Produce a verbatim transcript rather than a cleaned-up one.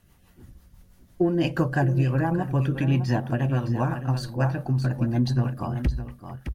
Un ecocardiograma pot utilitzar per avaluar els quatre compartiments del cor.